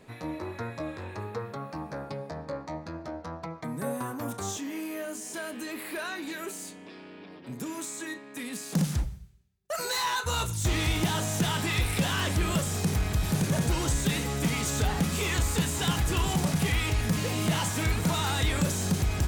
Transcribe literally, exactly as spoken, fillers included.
Не мовчи, я задихаюсь, душить тиша. Не мовчи, я задихаюсь, душить тиша, гірше за думки, я зриваюсь.